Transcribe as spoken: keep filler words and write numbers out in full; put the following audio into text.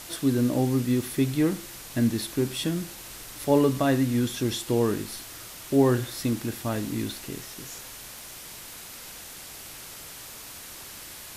with an overview figure and description, followed by the user stories or simplified use cases.